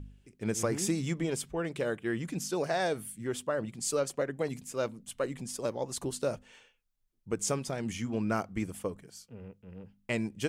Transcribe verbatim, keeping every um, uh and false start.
And it's mm-hmm. like, see, you being a supporting character, you can still have your Spider-Man, you can still have Spider-Gwen, you can still have Spider, you can still have all this cool stuff. But sometimes you will not be the focus. Mm-hmm. And just